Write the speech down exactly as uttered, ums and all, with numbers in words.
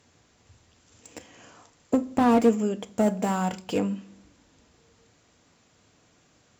упаривают подарки.